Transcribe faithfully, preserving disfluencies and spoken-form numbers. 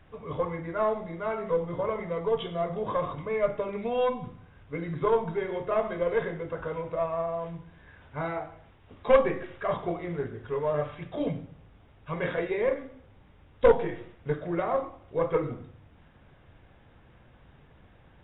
בכל מדינה ומדינה לנהוג בכל המנהגות שנהגו חכמי התלמוד ולגזור גזירותם וללכת בתקנותם. הקודקס, כך קוראים לזה, כלומר הסיכום המחייב תוקף לכולם הוא התלמוד.